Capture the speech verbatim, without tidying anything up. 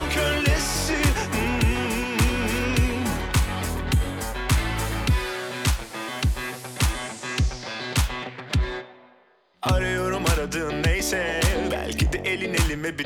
Kölesi. Hmm. Arıyorum aradığın neyse, belki de elin elime bir